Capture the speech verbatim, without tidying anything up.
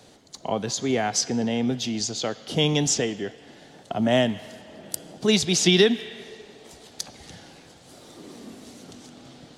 All this we ask in the name of Jesus, our King and Savior. Amen. Please be seated.